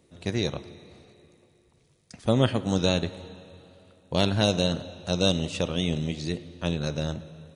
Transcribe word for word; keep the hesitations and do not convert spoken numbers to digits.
كثيرة، فما حكم ذلك؟ وهل هذا أذان شرعي مجزئ عن الأذان